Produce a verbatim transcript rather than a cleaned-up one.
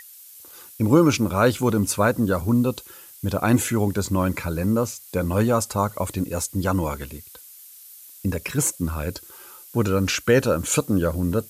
Im Römischen Reich wurde im zweiten Jahrhundert mit der Einführung des neuen Kalenders der Neujahrstag auf den ersten Januar gelegt. In der Christenheit wurde dann später im vierten Jahrhundert